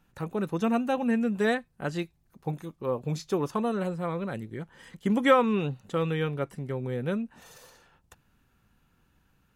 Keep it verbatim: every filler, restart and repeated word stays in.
당권에 도전한다고는 했는데 아직 본격 어, 공식적으로 선언을 한 상황은 아니고요. 김부겸 전 의원 같은 경우에는